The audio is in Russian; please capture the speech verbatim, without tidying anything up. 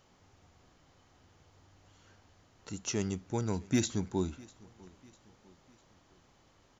ты че не понял песню пой